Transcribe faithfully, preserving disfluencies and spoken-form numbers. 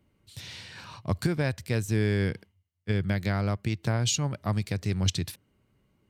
A következő megállapításom, amiket én most itt